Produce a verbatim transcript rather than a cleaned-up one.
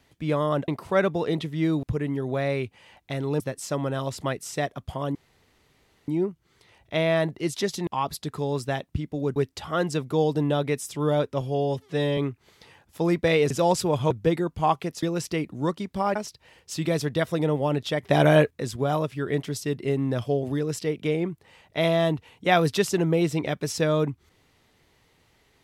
beyond incredible interview put in your way and limits that someone else might set upon you. And it's just an obstacles that people would, with tons of golden nuggets throughout the whole thing. Felipe is also a host of Bigger Pockets Real Estate Rookie Podcast, so you guys are definitely going to want to check that out as well if you're interested in the whole real estate game. And yeah, it was just an amazing episode.